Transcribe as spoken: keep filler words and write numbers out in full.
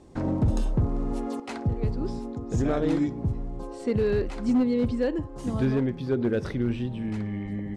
Salut à tous. Salut Marie. C'est le dix-neuvième épisode. Le deuxième épisode de la trilogie du